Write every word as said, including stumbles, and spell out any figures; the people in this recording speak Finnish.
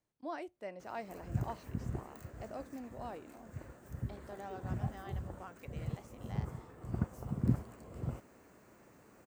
Mua itteeni se aihe lähinnä ahdistaa. Että onks mä niinku ainoa? Ei todellakaan, mä menen aina mun pankkitilille silleen